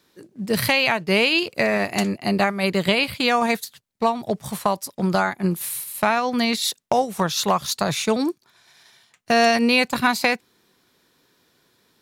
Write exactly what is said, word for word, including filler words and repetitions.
de G A D uh, en, en daarmee de regio heeft het plan opgevat om daar een vuilnisoverslagstation uh, neer te gaan zetten.